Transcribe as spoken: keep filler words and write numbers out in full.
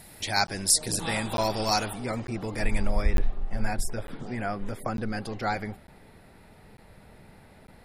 happens because they involve a lot of young people getting annoyed, and that's the you know the fundamental driving